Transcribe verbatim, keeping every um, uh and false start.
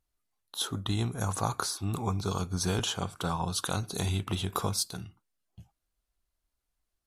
Zudem erwachsen unserer Gesellschaft daraus ganz erhebliche Kosten.